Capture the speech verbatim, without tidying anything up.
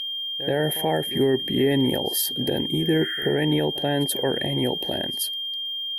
There are far fewer biennials than either perennial plants or annual plants.